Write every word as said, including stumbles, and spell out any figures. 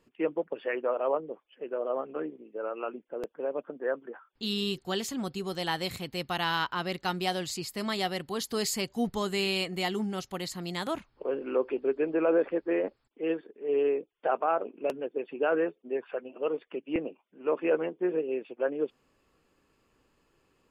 tiempo pues se ha ido agravando, se ha ido agravando y ya la lista de espera es bastante amplia. ¿Y cuál es el motivo de la D G T para haber cambiado el sistema y haber puesto ese cupo de, de alumnos por examinador? Pues lo que pretende la D G T es eh, tapar las necesidades de examinadores que tiene. Lógicamente eh, se han ido